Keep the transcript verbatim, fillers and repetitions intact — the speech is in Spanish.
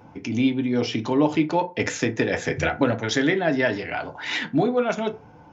equilibrio psicológico, etcétera, etcétera. Bueno, pues Elena ya ha llegado. Muy buenas noches.